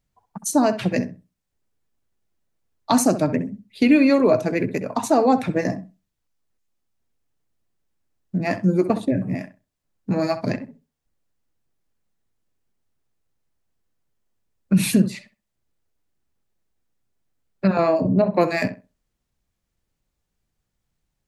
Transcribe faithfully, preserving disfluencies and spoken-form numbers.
朝は食べない。朝食べない。昼、夜は食べるけど、朝は食べない。ね、難しいよね。もうなんかね、あーなんかね、